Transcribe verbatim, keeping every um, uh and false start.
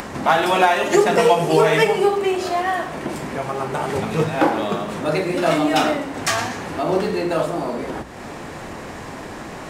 Baliwala yun kasi ano mabuhay mo. U P siya. Kaya malandalo yun. Bakit dito ako ka? Mabuti dito ako okay.